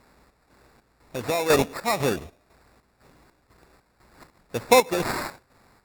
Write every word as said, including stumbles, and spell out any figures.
has already covered. The focus